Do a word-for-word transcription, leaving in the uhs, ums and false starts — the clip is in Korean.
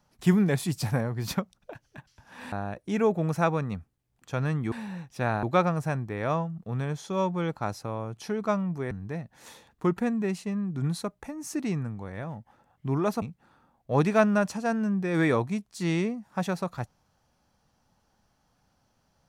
기분 낼 수 있잖아요. 그죠? 아, 일오공사 번님. 저는 요, 자, 요가 강사인데요. 오늘 수업을 가서 출강부에 했는데 볼펜 대신 눈썹 펜슬이 있는 거예요. 놀라서 어디 갔나 찾았는데 왜 여기 있지? 하셔서 같이